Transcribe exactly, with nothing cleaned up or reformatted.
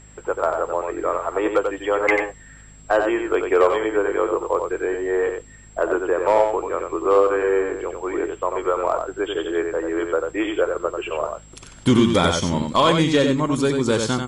مثل قهرمان ایران همه بسیجان عزیز و گرامی می‌داریم یاد خاطره حضرت امام بنیانگذار جمهوری اسلامی و مؤسس شجره طیبه بسیج در خدمت شما هست. درود بر شما. آقای میرجلیلی، ما روزهای گذشته